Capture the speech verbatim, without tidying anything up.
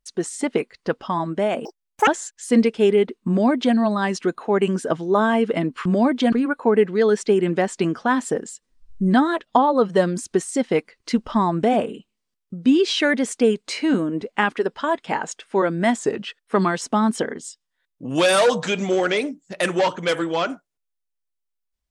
specific to Palm Bay. Plus, syndicated more generalized recordings of live and more pre-recorded real estate investing classes, not all of them specific to Palm Bay. Be sure to stay tuned after the podcast for a message from our sponsors. Well, good morning and welcome everyone.